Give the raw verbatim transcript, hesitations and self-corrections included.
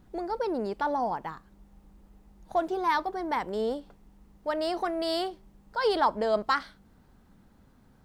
มึงก็เป็นอย่างนี้ตลอดอ่ะคนที่แล้วก็เป็นแบบนี้วันนี้คนนี้ก็อีหลอบเดิมปะ